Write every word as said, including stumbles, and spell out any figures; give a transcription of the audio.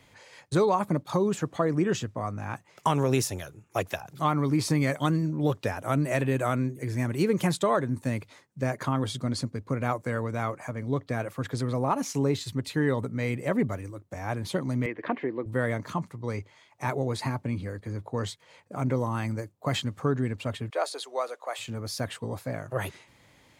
Zoe often opposed her party leadership on that. On releasing it like that. On releasing it, unlooked at, unedited, unexamined. Even Ken Starr didn't think that Congress was going to simply put it out there without having looked at it first, because there was a lot of salacious material that made everybody look bad and certainly made the country look very uncomfortably at what was happening here. Because, of course, underlying the question of perjury and obstruction of justice was a question of a sexual affair. Right.